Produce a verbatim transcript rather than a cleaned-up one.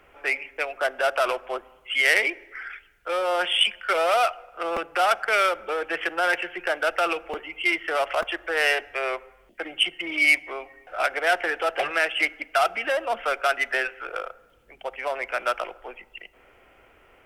să existe un candidat al opoziției și că dacă desemnarea acestui candidat al opoziției se va face pe principii agreate de toată lumea și echitabile, nu o să candidez împotriva unui candidat al opoziției.